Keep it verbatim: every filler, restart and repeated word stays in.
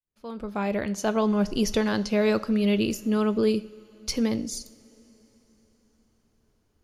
phone provider in several northeastern Ontario communities, notably Timmins.